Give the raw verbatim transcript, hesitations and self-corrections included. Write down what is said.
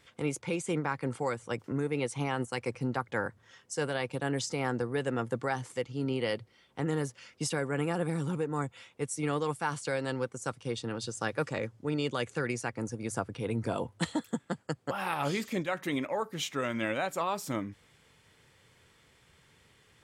and he's pacing back and forth, like moving his hands like a conductor so that I could understand the rhythm of the breath that he needed. And then as he started running out of air a little bit more, it's, you know, a little faster. And then with the suffocation, it was just like, okay, we need like thirty seconds of you suffocating, go. Wow, he's conducting an orchestra in there. That's awesome.